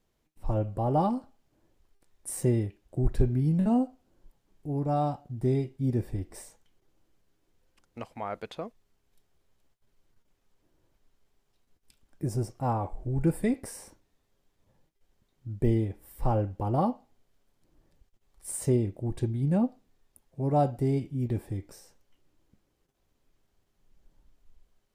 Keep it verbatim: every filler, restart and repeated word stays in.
Falbala, C. Gute Miene oder D. Idefix? Nochmal bitte. Ist es A. Hudefix, B. Falbala, C. Gute Miene oder D. Idefix?